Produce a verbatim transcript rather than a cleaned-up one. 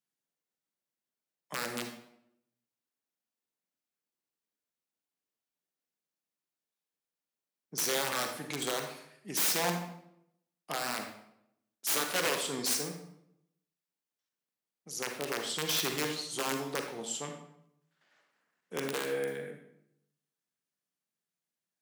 Anladım. Z harfi güzel. İsim, aynen. Zafer olsun isim. Zafer olsun. Şehir Zonguldak olsun. Ee,